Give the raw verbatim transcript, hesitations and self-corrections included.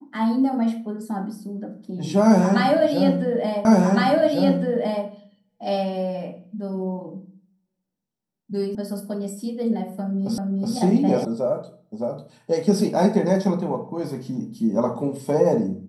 Ainda é uma exposição absurda, porque Já a é, já maioria do, é. é, Já a é, já maioria do, é. é, é, do, das pessoas conhecidas, né, família, família Sim, é, até. exato, exato. É que assim, a internet ela tem uma coisa que, que ela confere